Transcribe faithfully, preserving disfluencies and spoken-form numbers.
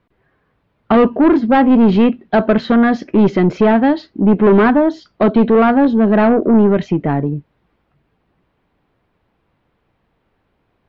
El curs va dirigit a persones llicenciades, diplomades o titulades de grau universitari.